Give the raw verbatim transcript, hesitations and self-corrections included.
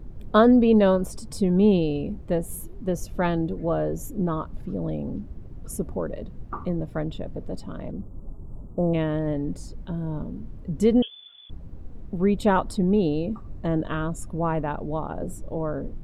unbeknownst to me, this this friend was not feeling supported in the friendship at the time, and um, didn't reach out to me and ask why that was, or